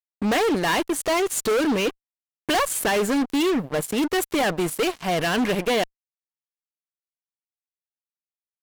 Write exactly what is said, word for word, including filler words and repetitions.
میں life style store میں plus سائزوں کی وسیع دستیابی سے حیران رہ گیا۔